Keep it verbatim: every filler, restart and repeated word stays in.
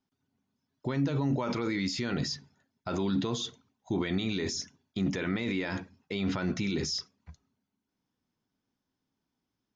Cuenta con cuatro divisiones: adultos, juveniles, intermedia e infantiles.